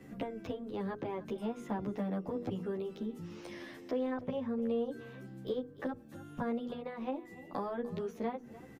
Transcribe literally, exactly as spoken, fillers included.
Important thing यहाँ पे आती है साबूदाना को भिगोने की। तो यहाँ पे हमने एक कप पानी लेना है और दूसरा